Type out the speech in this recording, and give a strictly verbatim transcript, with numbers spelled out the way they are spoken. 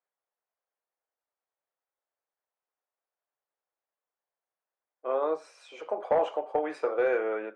Heu, s je comprends, je comprends, oui, c'est vrai, heu, il y a